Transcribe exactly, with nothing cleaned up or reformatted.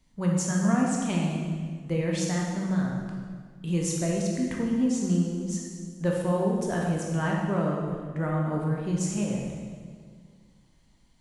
When sunrise came, there sat the monk, his face between his knees, the folds of his black robe drawn over his head.